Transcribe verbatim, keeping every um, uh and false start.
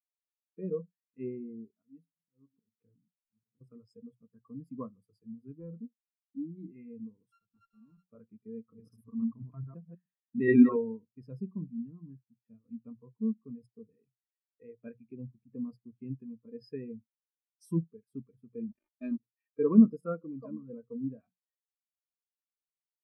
Pero eh, había escuchado que que nosotros al hacer los patacones igual los hacemos de verde y eh, los aplastamos para que quede con esa forma compacta. De lo que se hace con guineo no he escuchado y tampoco con esto de eh, para que quede un poquito más crujiente, me parece súper, súper, súper interesante. Pero bueno, te estaba comentando de la comida.